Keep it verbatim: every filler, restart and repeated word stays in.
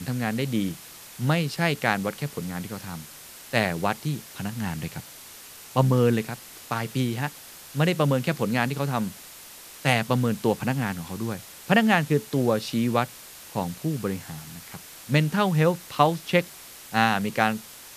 ทำงานได้ดีไม่ใช่การวัดแค่ผลงานที่เขาทำแต่วัดที่พนักงานด้วยครับประเมินเลยครับปลายปีฮะไม่ได้ประเมินแค่ผลงานที่เขาทำแต่ประเมินตัวพนักงานของเขาด้วยพนักงานคือตัวชี้วัดของผู้บริหารนะครับ mental health pulse check อ่ามีการ